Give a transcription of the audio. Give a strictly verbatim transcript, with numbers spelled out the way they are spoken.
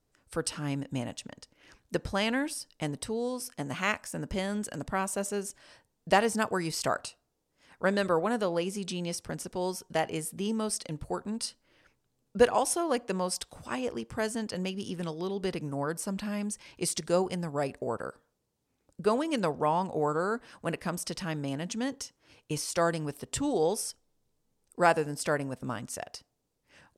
for time management. The planners and the tools and the hacks and the pins and the processes, that is not where you start. Remember, one of the lazy genius principles that is the most important, but also like the most quietly present and maybe even a little bit ignored sometimes, is to go in the right order. Going in the wrong order when it comes to time management is starting with the tools rather than starting with the mindset.